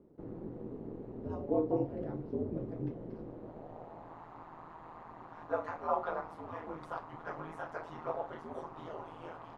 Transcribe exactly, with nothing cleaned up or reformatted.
เราก็ต้องพยายามสู้เหมือนกันแล้วถ้าเรากำลังสู้ให้บริษัทอยู่แต่บริษัทจะถีบเราออกไปสู้คนเดียวนี่